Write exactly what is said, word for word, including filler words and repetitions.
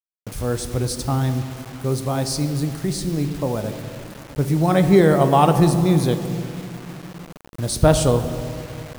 at first, but as time goes by, seems increasingly poetic. But if you want to hear a lot of his music in a special